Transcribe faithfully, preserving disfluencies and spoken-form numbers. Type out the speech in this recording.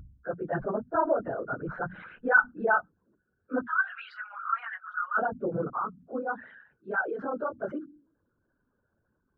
jotka pitäisi olla tavoiteltavissa. Ja, ja mä tarviin sen mun ajan, että mä saan ladattua mun akkuja. Ja, ja se on totta. Sitten